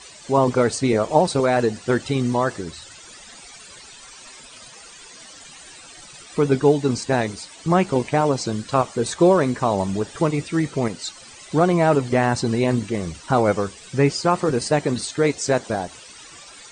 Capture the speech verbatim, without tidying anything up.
while Garcia also added thirteen markers. For the Golden Stags, Michael Callison topped the scoring column with twenty-three points. Running out of gas in the endgame, however, they suffered a second straight setback.